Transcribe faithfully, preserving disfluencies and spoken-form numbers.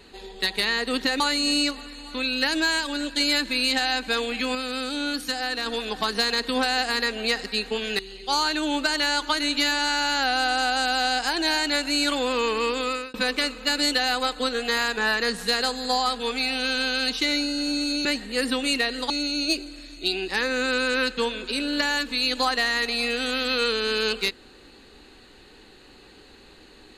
تكاد تميض كلما ألقي فيها فوج سألهم خزنتها ألم يأتكم قالوا بلى قد جاءنا نذير فكذبنا وقلنا ما نزل الله من شيء يميز من الغي إن أنتم إلا في ضلال